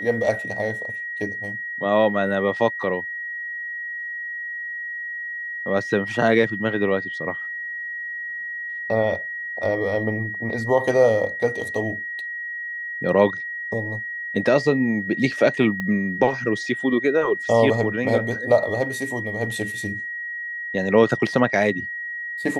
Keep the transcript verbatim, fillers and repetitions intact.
جنب اكل، حاجه في اكل كده، فاهم؟ ما هو ما انا بفكر اهو، بس مفيش حاجه جايه في دماغي دلوقتي بصراحه. انا أنا من من اسبوع كده اكلت اخطبوط. يا راجل، والله. انت اصلا ب- ليك في اكل البحر والسي فود وكده اه والفسيخ بحب والرنجه بحب والحاجات دي؟ لا بحب السي فود، ما بحبش الفسيخ. يعني لو تاكل سمك عادي؟ سي